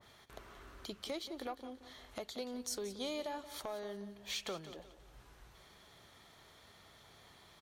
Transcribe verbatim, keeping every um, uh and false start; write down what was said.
Die Kirchenglocken erklingen zu jeder vollen Stunde.